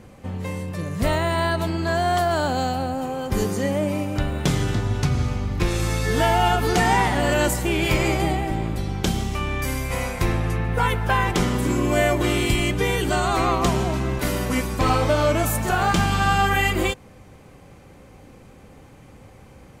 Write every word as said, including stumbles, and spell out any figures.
to have another day. Love led us here, right back to where we belong. We followed a star.